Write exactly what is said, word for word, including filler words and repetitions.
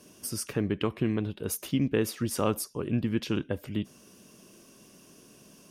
This can be documented as team-based results or individual athlete.